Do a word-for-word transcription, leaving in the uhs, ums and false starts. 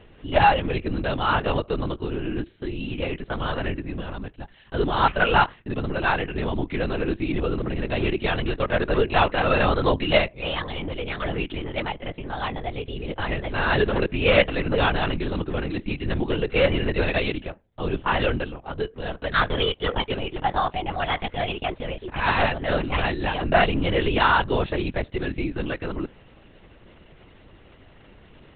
ഈ ആരും വിളിക്കുന്നുണ്ട് മാഘമൊത്തം നമുക്ക് ഒരു സീരിയായിട്ട് സമാധാനമായിട്ട് സിനിമ കാണാൻ പറ്റില്ല. അത് മാത്രമല്ല, ഇതിപ്പോ നമ്മുടെ ലാലേട്ടനെയും മമ്മൂക്കിയുടെ നല്ലൊരു സീരിയൽ വന്ന് നമ്മളിങ്ങനെ കൈയടിക്കുകയാണെങ്കിൽ തൊട്ടടുത്ത വീട്ടിലെ ആൾക്കാർ വരെ വന്ന് നോക്കില്ലേ? അങ്ങനെയൊന്നുമില്ല, ഞങ്ങളുടെ വീട്ടിൽ ഇരുന്നേ സിനിമ കാണുന്നതല്ലേ, ടി വിയിൽ കാണുന്നത്. നമ്മൾ തിയേറ്ററിൽ ഇരുന്ന് കാണുകയാണെങ്കിൽ നമുക്ക് വേണമെങ്കിൽ സീറ്റിന്റെ മുകളിൽ കയറി ഇരുന്നിട്ട് വരെ കൈയടിക്കാം. ഒരു ഫലം ഉണ്ടല്ലോ, അത് വേറെ അല്ല. എന്തായാലും ഇങ്ങനെയുള്ള ഈ ആഘോഷ ഈ ഫെസ്റ്റിവൽ സീസണിലൊക്കെ നമ്മൾ